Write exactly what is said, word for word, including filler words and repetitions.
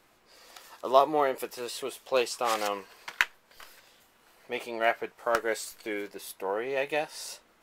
a lot more emphasis was placed on um, making rapid progress through the story, I guess.